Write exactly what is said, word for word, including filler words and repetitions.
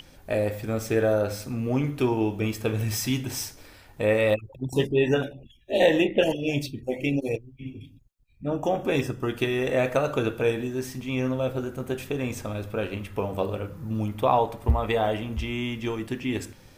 é, financeiras muito bem estabelecidas, é, com certeza, é, literalmente, para quem não é rico, não compensa, porque é aquela coisa, para eles esse dinheiro não vai fazer tanta diferença, mas pra gente, pô, é um valor muito alto para uma viagem de, de oito dias.